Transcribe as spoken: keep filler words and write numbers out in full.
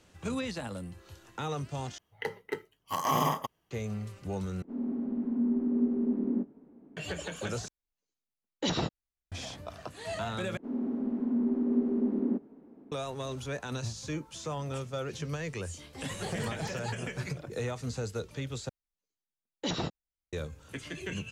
Who is Alan? Alan Potter. King woman. With a um, bit of a well, well, and a soup song of uh, Richard Madeley. He often says that people say